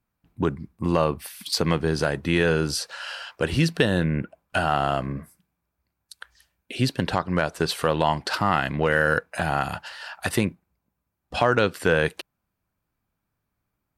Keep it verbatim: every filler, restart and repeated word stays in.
would love some of his ideas, but he's been um, he's been talking about this for a long time. Where uh, I think part of the